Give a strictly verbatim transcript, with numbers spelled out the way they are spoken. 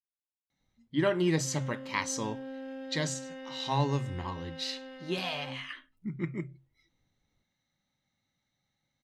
You don't need a separate castle, just a hall of knowledge. Yeah!